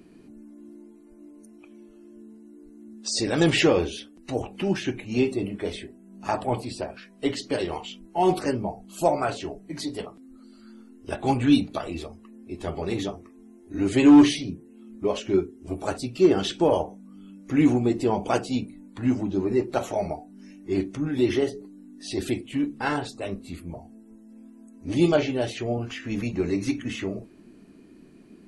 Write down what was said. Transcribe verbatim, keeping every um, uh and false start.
C'est la même chose pour tout ce qui est éducation, apprentissage, expérience, entraînement, formation, et cetera. La conduite, par exemple, est un bon exemple. Le vélo aussi. Lorsque vous pratiquez un sport, plus vous mettez en pratique, plus vous devenez performant, et plus les gestes s'effectuent instinctivement. L'imagination suivie de l'exécution